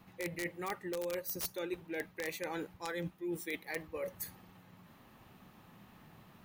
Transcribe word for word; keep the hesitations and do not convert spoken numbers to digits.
It did not lower systolic blood pressure or improve weight at birth.